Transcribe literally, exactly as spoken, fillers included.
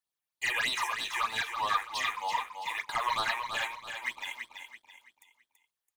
Era hijo de John Edward Gilmore y de Caroline Whitney.